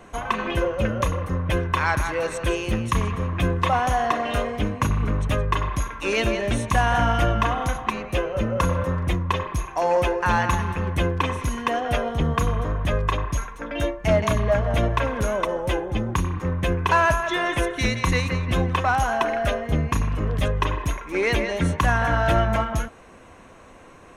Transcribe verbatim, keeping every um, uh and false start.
I just can't take part in the storm of people. All I need is love and love alone. I just can't take no part in the storm.